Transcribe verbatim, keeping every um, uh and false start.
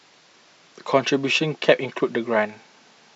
contribution caps include the grant